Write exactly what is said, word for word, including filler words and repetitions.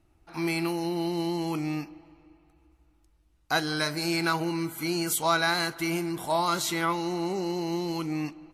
المؤمنون الذين هم في صلاتهم خاشعون